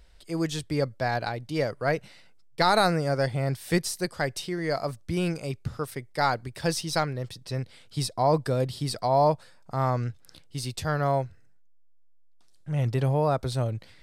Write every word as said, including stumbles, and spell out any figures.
it would just be a bad idea, right? God, on the other hand, fits the criteria of being a perfect God because he's omnipotent. He's all good. He's all, um, he's eternal. Man, did a whole episode